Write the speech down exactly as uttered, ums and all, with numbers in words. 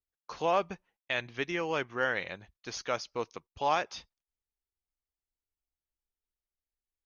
Club and Video Librarian discuss both the plot